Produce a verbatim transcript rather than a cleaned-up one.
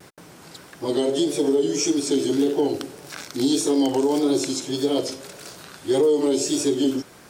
Мы гордимся выдающимся земляком, министром обороны Российской Федерации, героем России Сергеем